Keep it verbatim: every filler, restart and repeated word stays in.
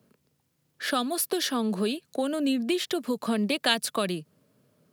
সমস্ত সংঘই কোনও নির্দিষ্ট ভূখণ্ডে কাজ করে।